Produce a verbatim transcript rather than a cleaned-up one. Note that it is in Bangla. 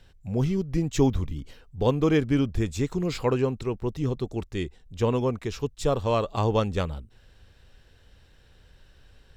মহিউদ্দিন চৌধুরী, বন্দরের বিরুদ্ধে যে কোনো ষড়যন্ত্র প্রতিহত করতে জনগণকে সোচ্চার হওয়ার আহ্বান জানান